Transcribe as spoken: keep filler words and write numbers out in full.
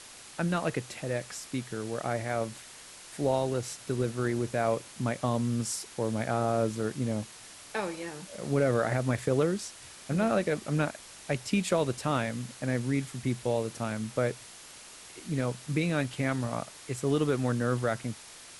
I'm not like a TEDx speaker where I have flawless delivery without my ums or my ahs or, you know. Oh, yeah. Whatever. I have my fillers. I'm not like a, I'm not, I teach all the time and I read for people all the time, but, you know, being on camera, it's a little bit more nerve-wracking